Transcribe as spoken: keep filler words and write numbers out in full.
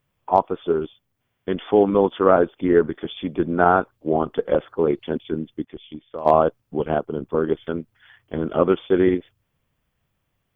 officers in full militarized gear because she did not want to escalate tensions, because she saw it, what happened in Ferguson and in other cities.